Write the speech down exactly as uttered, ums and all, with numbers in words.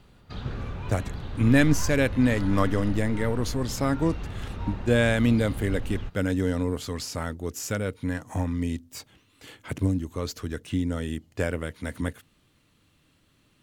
Tehát nem szeretne egy nagyon gyenge Oroszországot, de mindenféleképpen egy olyan Oroszországot szeretne, amit, hát mondjuk azt, hogy a kínai terveknek meg